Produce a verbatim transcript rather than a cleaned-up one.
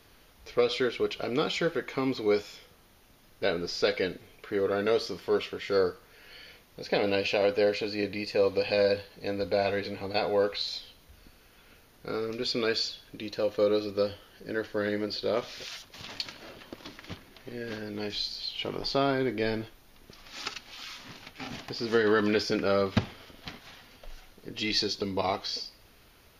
thrusters, which I'm not sure if it comes with that in the second pre-order. I know it's the first for sure. That's kind of a nice shot right there. It shows you a detail of the head and the batteries and how that works. Um, just some nice detailed photos of the inner frame and stuff. And nice shot of the side again. This is very reminiscent of a G-System box.